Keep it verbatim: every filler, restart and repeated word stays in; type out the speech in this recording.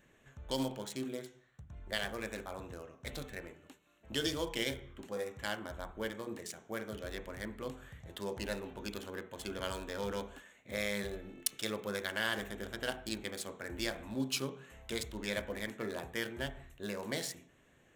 como posibles ganadores del Balón de Oro. Esto es tremendo. Yo digo que tú puedes estar más de acuerdo, en desacuerdo. Yo ayer, por ejemplo, estuve opinando un poquito sobre el posible Balón de Oro, el, quién lo puede ganar, etcétera, etcétera, y que me sorprendía mucho que estuviera, por ejemplo, en la terna Leo Messi.